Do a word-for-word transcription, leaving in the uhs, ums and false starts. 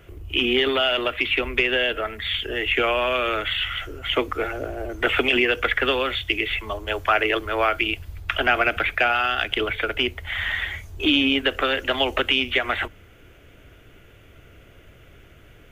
i l'afició em ve de, doncs, jo soc de família de pescadors, diguéssim, el meu pare i el meu avi anaven a pescar aquí a l'Estartit, i de, de molt petit ja m'ha